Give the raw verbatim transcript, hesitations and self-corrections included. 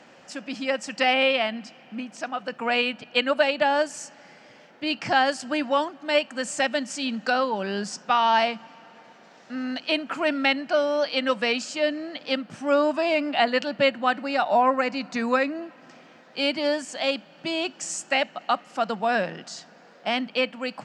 to be here today and meet some of the great innovators, because we won't make the seventeen goals by um, incremental innovation, improving a little bit what we are already doing. It is a big step up for the world, and it requires